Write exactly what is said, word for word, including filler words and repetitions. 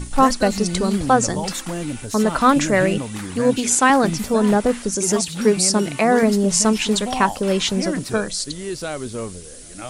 prospect is too unpleasant. On the contrary, you will be silent until another physicist proves some error in the assumptions or calculations of the first.